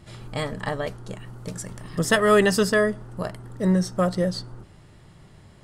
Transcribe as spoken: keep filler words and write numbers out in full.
And I like, yeah, things like that. Was that really necessary? What? In this podcast?